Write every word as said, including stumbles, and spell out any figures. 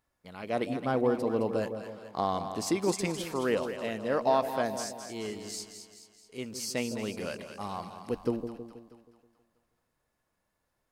and I got to eat my words a little bit, um, this Eagles team's for real, and their offense is insanely good. Um, with the